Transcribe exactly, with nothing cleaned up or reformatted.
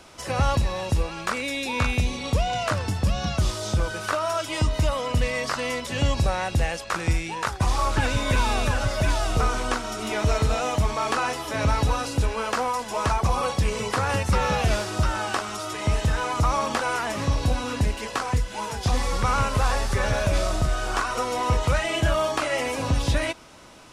Come over me. So before you go, listen to my last plea. Oh, please. Uh, you're the love of my life, and I was doing wrong, but I wanna do right, yeah. All night, I wanna make it right, wanna change my life, girl. I don't wanna play no games.